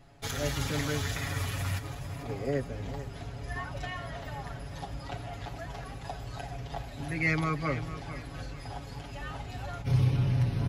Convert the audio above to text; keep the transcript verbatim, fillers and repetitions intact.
Big ass motherfucker.